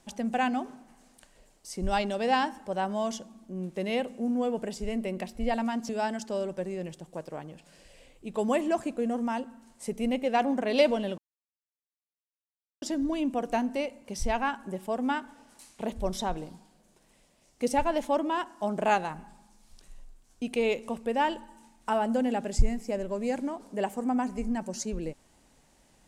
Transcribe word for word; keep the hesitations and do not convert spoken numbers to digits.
más temprano, si no hay novedad, podamos tener un nuevo presidente en Castilla-La Mancha, Ciudadanos, todo lo perdido en estos cuatro años. Y como es lógico y normal, se tiene que dar un relevo en el gobierno. Es muy importante que se haga de forma responsable, que se haga de forma honrada y que Cospedal abandone la presidencia del Gobierno de la forma más digna posible.